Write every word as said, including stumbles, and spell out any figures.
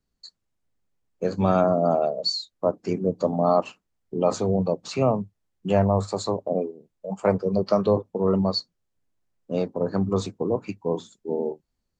Es más factible tomar la segunda opción. Ya no estás eh, enfrentando tantos problemas, eh, por ejemplo, psicológicos o